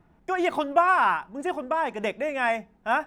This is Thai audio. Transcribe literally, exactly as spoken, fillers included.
ก็ไอ้คนบ้ามึงใช่คนบ้ากับเด็กได้ไงฮะ